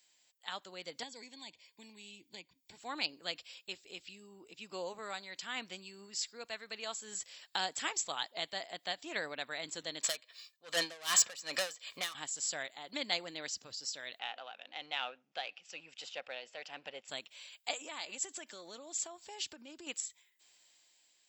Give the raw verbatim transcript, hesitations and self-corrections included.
out the way that it does, or even like when we like performing, like if, if you, if you go over on your time, then you screw up everybody else's uh, time slot at the, at that theater or whatever. And so then it's like, well, then the last person that goes now has to start at midnight when they were supposed to start at eleven. And now like, so you've just jeopardized their time, but it's like, yeah, I guess it's like a little selfish, but maybe it's,